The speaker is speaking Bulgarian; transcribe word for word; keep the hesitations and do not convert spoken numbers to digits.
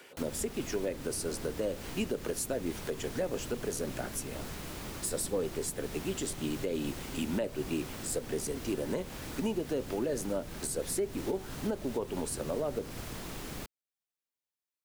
на всеки човек да създаде и да представи впечатляваща презентация. Със своите стратегически идеи и методи за презентиране, книгата е полезна за всекиго, на когото му се налагат